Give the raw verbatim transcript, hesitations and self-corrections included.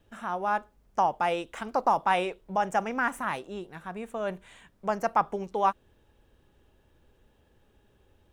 นะคะว่าต่อไปครั้งต่อๆไปบอลจะไม่มาสายอีกนะคะพี่เฟิร์นบอลจะปรับปรุงตัว